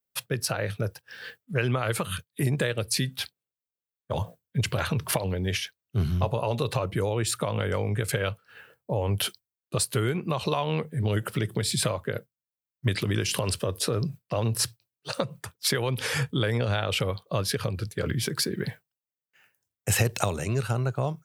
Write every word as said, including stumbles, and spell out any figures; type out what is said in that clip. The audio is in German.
bezeichnet, weil man einfach in dieser Zeit ja, entsprechend gefangen ist. Mhm. Aber anderthalb Jahre ist es gegangen, ja ungefähr. Und das tönt nach lang. Im Rückblick muss ich sagen, mittlerweile ist Transplantation, Transplantation länger her schon, als ich an der Dialyse war. Es hätte auch länger gehen können.